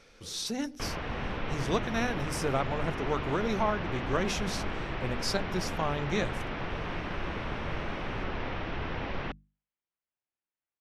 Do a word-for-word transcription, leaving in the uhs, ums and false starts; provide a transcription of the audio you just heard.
Since he's looking at it, and he said, I'm going to have to work really hard to be gracious and accept this fine gift.